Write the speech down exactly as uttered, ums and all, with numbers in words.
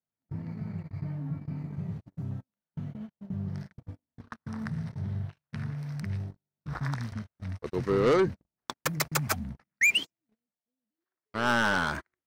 Betul. Nah,